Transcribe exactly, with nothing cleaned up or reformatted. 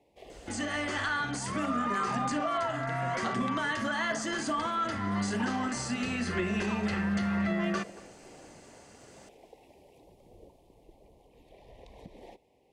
Today I'm spilling out the door. I put my glasses on so no one sees me.